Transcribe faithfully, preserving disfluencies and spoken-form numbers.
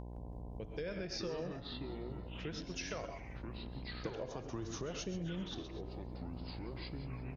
But there they saw a crystal shop that offered refreshing music.